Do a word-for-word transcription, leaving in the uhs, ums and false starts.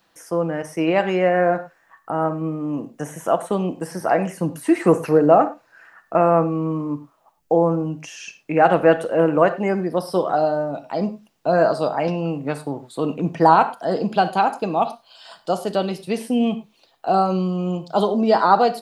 So 'ne Serie, ähm, das ist auch so 'n das ist eigentlich so 'n Psychothriller. Ähm, und ja, da wird, äh, Leuten irgendwie was so, äh, ein äh, also ein ja, so so 'n Implat äh, Implantat gemacht, dass sie dann nicht wissen ähm, also um ihr Arbeits